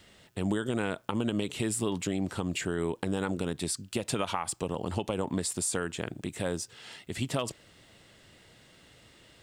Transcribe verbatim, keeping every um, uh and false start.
and we're going to, I'm going to make his little dream come true. And then I'm going to just get to the hospital and hope I don't miss the surgeon, because if he tells